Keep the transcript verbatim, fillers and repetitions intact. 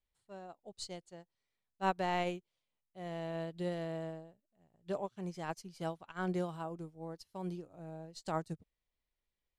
uh, opzetten. Waarbij uh, de, uh, de organisatie zelf aandeelhouder wordt van die uh, start-up.